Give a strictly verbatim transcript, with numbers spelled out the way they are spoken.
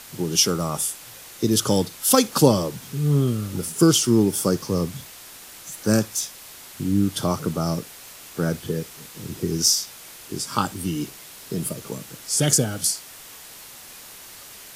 with the shirt off. It is called Fight Club. Mm. The first rule of Fight Club is that you talk about Brad Pitt and his his hot V in Fight Club. Sex abs.